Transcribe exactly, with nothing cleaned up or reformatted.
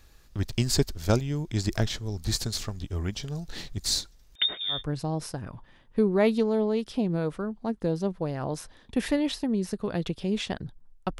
With inset value is the actual distance from the original. It's harpers also, who regularly came over, like those of Wales, to finish their musical education. A